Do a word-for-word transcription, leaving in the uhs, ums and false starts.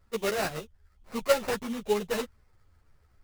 ते बरं आहे. चुकांसाठी मी कोणत्याही